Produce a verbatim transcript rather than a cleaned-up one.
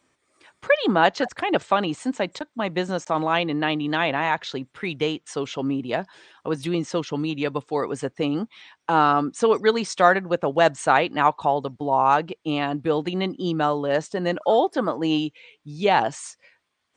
Pretty much, it's kind of funny, since I took my business online in ninety nine, I actually predate social media. I was doing social media before it was a thing. Um, so it really started with a website, now called a blog, and building an email list, and then ultimately, yes